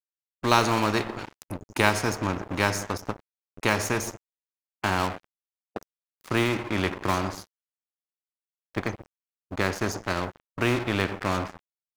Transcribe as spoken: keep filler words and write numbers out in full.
प्लाझ्मामध्ये गॅसेसमध्ये gas असतात. Gases have free electrons. ठीक आहे, गॅसेस हॅव फ्री इलेक्ट्रॉन्स